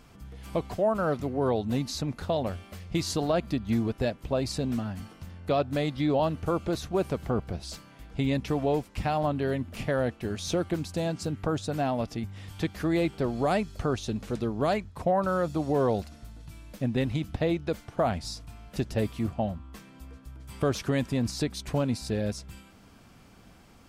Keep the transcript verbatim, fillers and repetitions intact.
A corner of the world needs some color. He selected you with that place in mind. God made you on purpose with a purpose. He interwove calendar and character, circumstance and personality to create the right person for the right corner of the world. And then He paid the price to take you home. First Corinthians six twenty says,